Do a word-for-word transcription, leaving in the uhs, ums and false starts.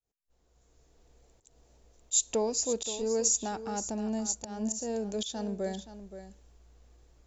что случилось на атомной станции в душанбе